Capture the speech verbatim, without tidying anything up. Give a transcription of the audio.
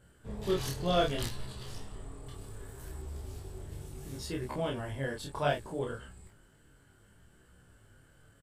put the plug in. You can see the coin right here. It's a clad quarter.